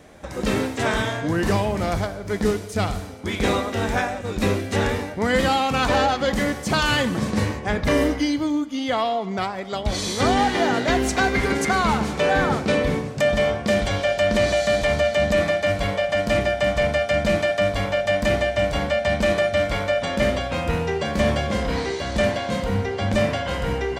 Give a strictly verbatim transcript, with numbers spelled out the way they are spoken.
Good time. We're gonna have a good time. We're gonna have a good time. We're gonna have a good time. And boogie woogie all night long. Oh yeah, let's have a good time. Yeah.